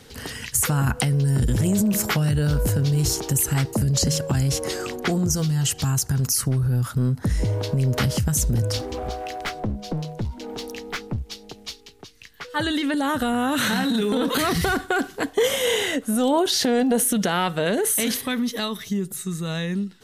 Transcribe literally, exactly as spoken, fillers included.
Es war eine Riesenfreude für mich, deshalb wünsche ich euch umso mehr Spaß beim Zuhören. Nehmt euch was mit. Hallo liebe Lara. Hallo. So schön, dass du da bist. Ich freue mich auch, hier zu sein.